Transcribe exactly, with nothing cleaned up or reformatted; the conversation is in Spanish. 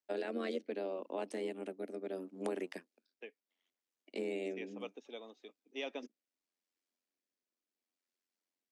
Hablamos ayer, pero o antes de ayer, no recuerdo, pero muy rica. Sí, eh, sí esa parte sí la conoció. Y alcanzó.